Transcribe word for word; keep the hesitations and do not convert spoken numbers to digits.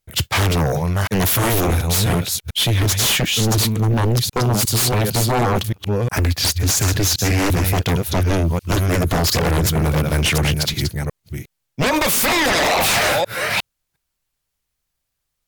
paddle and in the fireworks. She has to shoot the mum's balls to save the world. And it is satisfied if I don't follow. Let me the balls get around one of the adventure on it using it. Number four!